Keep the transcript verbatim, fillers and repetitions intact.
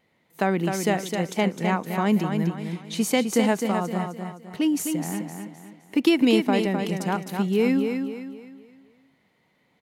thoroughly, thoroughly searched her tent without finding, finding them, them, she said she to said her to father, father, "Please, sir, forgive me if I don't get up for you."